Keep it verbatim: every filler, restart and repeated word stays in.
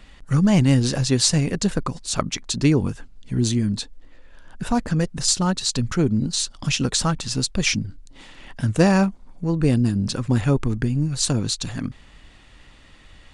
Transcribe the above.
"Romayne is, as you say, a difficult subject to deal with," he resumed. "If I commit the slightest imprudence, I shall excite his suspicion, and there will be an end of my hope of being of service to him.